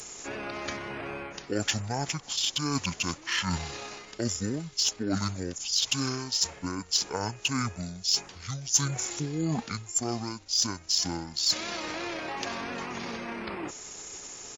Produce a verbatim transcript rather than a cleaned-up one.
Automatic stair detection. Avoid falling off stairs, beds and tables using four infrared sensors.